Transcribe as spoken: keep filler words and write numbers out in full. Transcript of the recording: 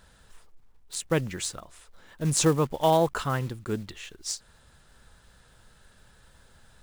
Spread yourself, and serve up all kind of good dishes.